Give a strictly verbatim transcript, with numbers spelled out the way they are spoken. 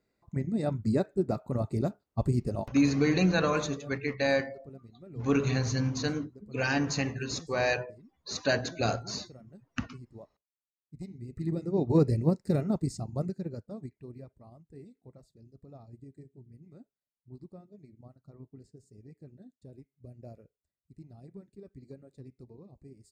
මෙන්ම යම් බියක්ද දක්වනවා කියලා අපි හිතනවා. These buildings are all situated at Burg-Hansen Grand Central Square, Stadsplatz. ඉතින් මේ පිළිබඳව ඔබව දැනුවත් කරන්න අපි සම්බන්ධ කරගත්තා වික්ටෝරියා ප්‍රාන්තයේ කොටස් වෙළඳපොළ ආයෝජකයෙකු මෙන්ම මෘදුකාංග නිර්මාණකරුවෙකු ලෙස සේවය කරන චරිත් බණ්ඩාර. ඉතින් ආයුබෝවන් කියලා පිළිගන්නවා චරිත් ඔබව අපේ